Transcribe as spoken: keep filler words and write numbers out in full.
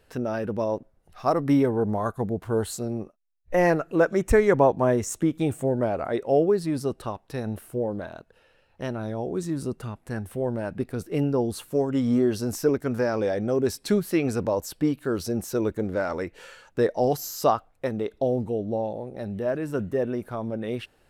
tonight about how to be a remarkable person. And let me tell you about my speaking format. I always use a top ten format. And I always use the top ten format because in those forty years in Silicon Valley, I noticed two things about speakers in Silicon Valley. They all suck and they all go long. And that is a deadly combination.